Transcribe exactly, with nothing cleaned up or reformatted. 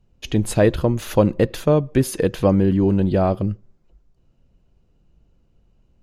den Zeitraum von etwa bis etwa Millionen Jahren.